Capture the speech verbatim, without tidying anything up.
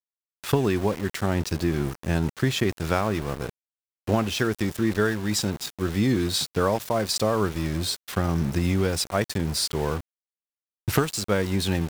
fully what you're trying to do and appreciate the value of it. I wanted to share with you three very recent reviews. They're all five-star reviews from the U S iTunes store. The first is by a user named